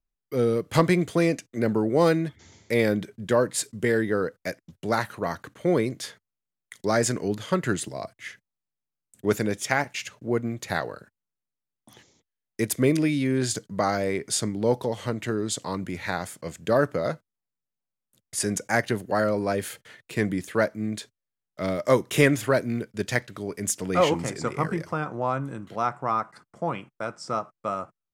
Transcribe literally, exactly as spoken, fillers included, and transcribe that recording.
uh, Pumping Plant number one and Dart's Barrier at Black Rock Point lies an old hunter's lodge with an attached wooden tower. It's mainly used by some local hunters on behalf of DARPA, since active wildlife can be threatened. Uh, oh, can threaten the technical installations. Oh, okay. In so the Pumping area. Plant one and Black Rock Point. That's up uh,